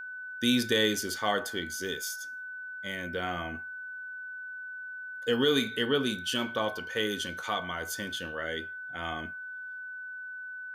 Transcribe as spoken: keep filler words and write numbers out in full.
these days is hard to exist. And um, it really, it really jumped off the page and caught my attention, right? Um,